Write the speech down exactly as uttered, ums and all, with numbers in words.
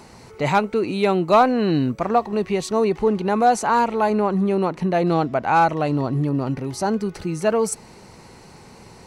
แต่หางตุอียองกอนประลอกในเพียสเงาญี่ปุ่นกินนัมเบอร์อาร์ไลน์นอตเหี่ยวนอตคันไดนอตบัดอาร์ไลน์นอตเหี่ยวนอตริวซันตูทรีเซโร